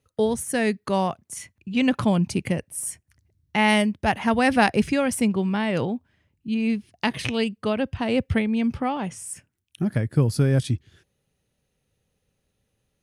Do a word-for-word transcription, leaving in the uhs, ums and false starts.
also got unicorn tickets. And but however, if you're a single male, you've actually got to pay a premium price. Okay, cool. So actually